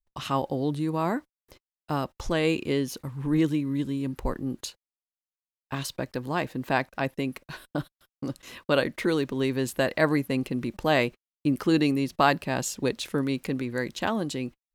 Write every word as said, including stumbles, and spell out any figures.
how old you are. Uh, play is a really, really important aspect of life. In fact, I think what I truly believe is that everything can be play, including these podcasts, which for me can be very challenging.